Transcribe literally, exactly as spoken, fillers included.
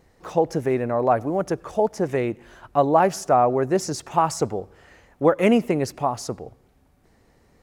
cultivate in our life. We want to cultivate a lifestyle where this is possible, where anything is possible.